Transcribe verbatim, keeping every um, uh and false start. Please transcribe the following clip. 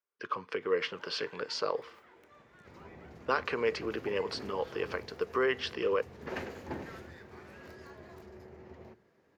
the configuration of the signal itself. That committee would have been able to note the effect of the bridge, the O S...